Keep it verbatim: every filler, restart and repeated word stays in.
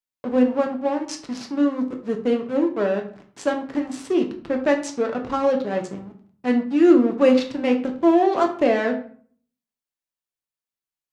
When one wants to smooth the thing over, some conceit prevents your apologizing, and you wish to make the whole affair